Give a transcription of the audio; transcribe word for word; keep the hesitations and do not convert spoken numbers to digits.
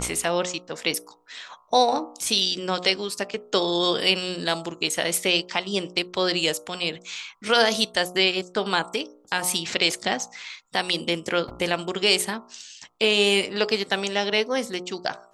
ese saborcito fresco. O si no te gusta que todo en la hamburguesa esté caliente, podrías poner rodajitas de tomate, así frescas, también dentro de la hamburguesa. Eh, lo que yo también le agrego es lechuga.